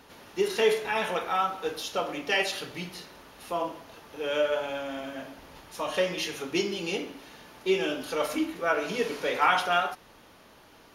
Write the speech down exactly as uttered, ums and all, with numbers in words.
Dit geeft eigenlijk aan het stabiliteitsgebied van, uh, van chemische verbindingen in een grafiek waar hier de pH staat.